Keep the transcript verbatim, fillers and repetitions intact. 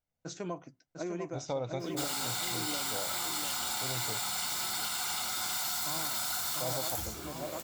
بس في ماركت. ايوه ليه بقى؟ بس ولا تاسو مش اه